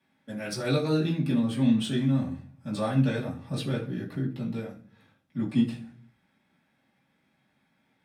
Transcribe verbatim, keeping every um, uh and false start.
Men altså allerede en generation senere, hans egen datter, har svært ved at købe den der logik.